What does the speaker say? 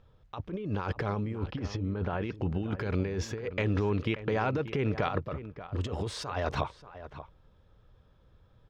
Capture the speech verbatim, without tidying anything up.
अपनी नाकामियों की जिम्मेदारी कबूल करने से एनरॉन की क़यादत के इनकार पर मुझे गुस्सा आया था।